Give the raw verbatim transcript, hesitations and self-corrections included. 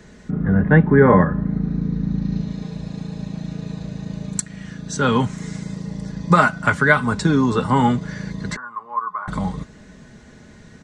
And I think we are. So, but I forgot my tools at home to turn the water back on.